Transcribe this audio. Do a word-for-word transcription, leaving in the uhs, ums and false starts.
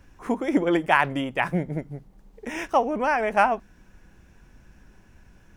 อุ้ยบริการดีจังขอบคุณมากเลยครับ